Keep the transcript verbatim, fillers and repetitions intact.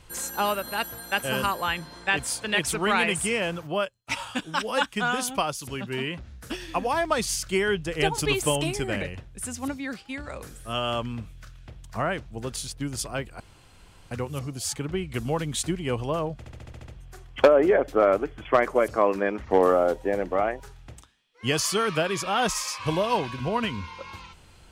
Oh, that, that that's and the hotline. That's the next it's surprise. It's ringing again. What what could this possibly be? Why am I scared to answer the phone scared. today? This is one of your heroes. Um, all right. Well, let's just do this. I I, I don't know who this is going to be. Good morning, studio. Hello. Uh, yes, uh, this is Frank White calling in for uh, Dan and Brian. Yes, sir. That is us. Hello. Good morning.